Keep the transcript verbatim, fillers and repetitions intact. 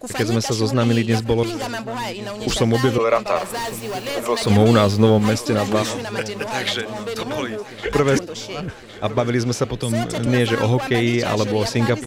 Keď sme sa zoznámili, dnes bolo... Už som objavil Ratar. Objavil som ho u nás v Novom Meste nad Váhom. Takže to boli prvé... A bavili sme sa potom nie že o hokeji alebo o Singapúre.